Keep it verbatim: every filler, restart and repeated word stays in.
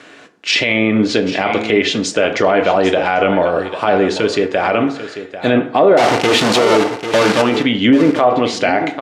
chains and applications that drive value to Atom or highly associate to Atom. And then other applications are, are going to be using Cosmos Stack